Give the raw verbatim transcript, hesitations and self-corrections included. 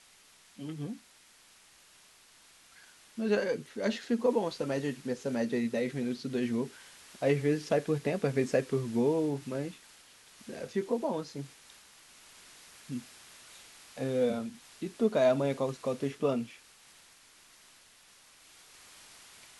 Uhum. Mas é, acho que ficou bom essa média, de- essa média de dez minutos e dois gols. Às vezes sai por tempo, às vezes sai por gol, mas é, ficou bom, assim. É, e tu, cara, amanhã qual, qual os teus planos?